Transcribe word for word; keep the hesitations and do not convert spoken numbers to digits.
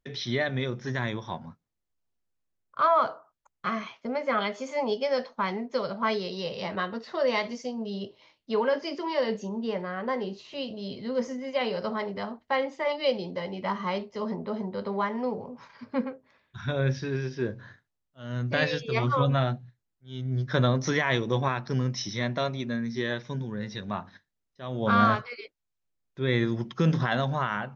体验没有自驾游好吗？哦，哎，怎么讲呢？其实你跟着团走的话也，也也蛮不错的呀。就是你游了最重要的景点呐、那你去，你如果是自驾游的话，你的翻山越岭的，你的还走很多很多的弯路。是是是，嗯，但是对，怎么说然后呢？你你可能自驾游的话，更能体现当地的那些风土人情吧。像我啊，们对，对，跟团的话，